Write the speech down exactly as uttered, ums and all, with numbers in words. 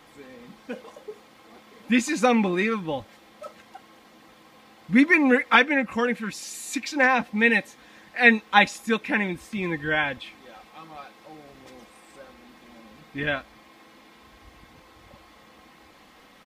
This is unbelievable. We've been, re I've been recording for six and a half minutes, and I still can't even see in the garage. Yeah, I'm at almost seventeen. Yeah.